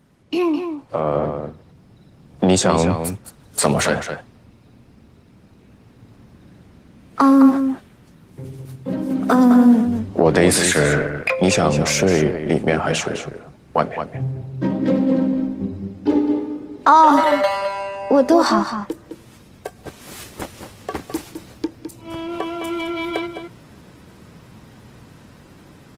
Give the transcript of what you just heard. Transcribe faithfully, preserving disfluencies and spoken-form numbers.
呃，你想怎么睡？嗯，嗯。我的意思是，你想睡里面还是外面？哦，我都好。